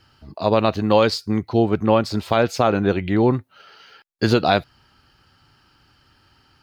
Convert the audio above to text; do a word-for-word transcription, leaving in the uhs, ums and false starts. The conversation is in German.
Aber nach den neuesten Covid neunzehn Fallzahlen in der Region ist es einfach